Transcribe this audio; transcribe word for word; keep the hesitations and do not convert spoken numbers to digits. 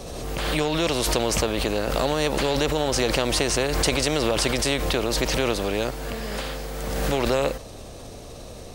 Yolluyoruz ustamızı tabii ki de. Ama yolda yapılmaması gereken bir şeyse çekicimiz var. Çekici yüklüyoruz, getiriyoruz buraya. Burada